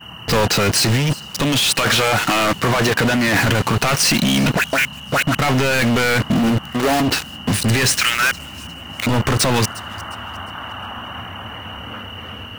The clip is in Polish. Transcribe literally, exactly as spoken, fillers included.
to C V. Tomasz także e, prowadzi Akademię Rekrutacji i tak naprawdę jakby błąd w dwie strony, bo pracował